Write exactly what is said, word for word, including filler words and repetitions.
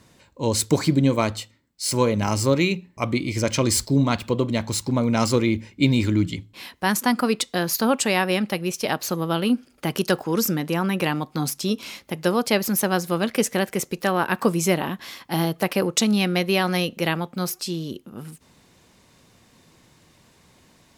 spochybňovať svoje názory, aby ich začali skúmať podobne, ako skúmajú názory iných ľudí. Pán Stankovič, z toho, čo ja viem, tak vy ste absolvovali takýto kurz mediálnej gramotnosti, tak dovoľte, aby som sa vás vo veľkej skratke spýtala, ako vyzerá e, také učenie mediálnej gramotnosti v